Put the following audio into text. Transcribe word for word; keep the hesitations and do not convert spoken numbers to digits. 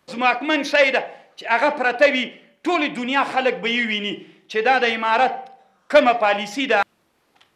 ځواکمن شی ده چې هغه پرته وي ټولې دنیا خلک به یې ویني چې دا د امارت کومه پالیسي ده